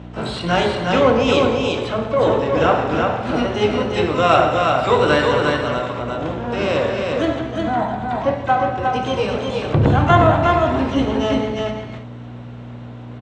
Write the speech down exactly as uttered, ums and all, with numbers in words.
しないようにちゃんとレベルアップさせていくっていうのがすごく大事だなとかなって、でもペッパーペッパーできるように頑張ろう頑張ろうっていうね